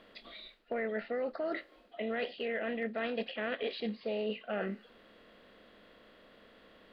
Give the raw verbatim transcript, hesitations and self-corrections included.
for a referral code, and right here under bind account it should say um,